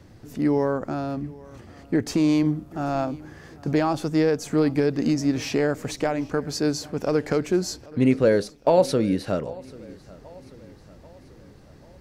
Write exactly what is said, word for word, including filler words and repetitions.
Your, um, your team. Uh, to be honest with you, it's really good, easy to share for scouting purposes with other coaches. Many players also use Hudl.